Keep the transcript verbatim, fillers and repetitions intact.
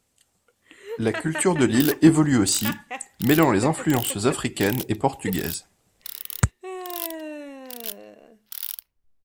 La culture de l'île évolue aussi, mêlant les influences africaines et portugaises.